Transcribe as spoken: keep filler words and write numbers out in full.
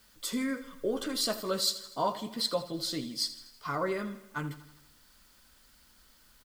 Two autocephalous archiepiscopal sees, Parium and